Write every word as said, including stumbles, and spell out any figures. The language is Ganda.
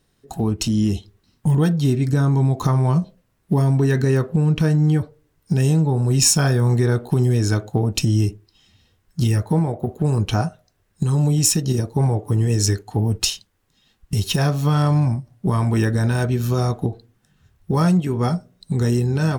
kkooti ye. Olwajja ebigambo mu kamwa, Wambuyaga yakunta nnyo naye ng'omuyisa ayongera kunyweza kkooti ye. Gye yakoma okukunta n'omuyise gye yakoma okunyweza ekkooti. Ekyavaamu Wambuyaga n'abivaako. Wanjuba nga yenna